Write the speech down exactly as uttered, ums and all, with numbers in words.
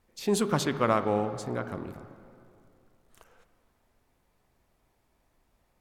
친숙하실 거라고 생각합니다.